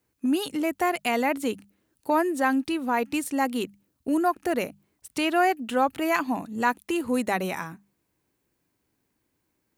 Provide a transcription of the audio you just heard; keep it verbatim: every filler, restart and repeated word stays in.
ᱢᱤᱫ ᱞᱮᱛᱟᱲ ᱮᱞᱟᱨᱡᱤᱠ ᱠᱚᱱᱡᱟᱝᱴᱤᱵᱷᱟইᱴᱤᱥ ᱞᱟᱹᱜᱤᱫ ᱩᱱ ᱚᱠᱛᱚ ᱨᱮ ᱥᱴᱮᱨᱭᱮᱰ ᱰᱨᱚᱯ ᱨᱮᱭᱟᱜ ᱦᱚᱸ ᱞᱟᱹᱠᱛᱤ ᱦᱩᱭ ᱫᱟᱲᱮᱭᱟᱜᱼᱟ ᱾